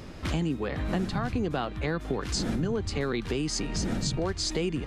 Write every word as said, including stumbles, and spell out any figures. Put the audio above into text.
anywhere. I'm talking about airports, military bases, sports stadiums,